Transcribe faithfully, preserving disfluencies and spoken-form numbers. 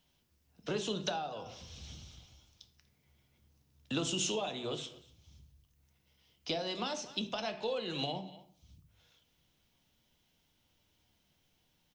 Resultado: los usuarios, que además y para colmo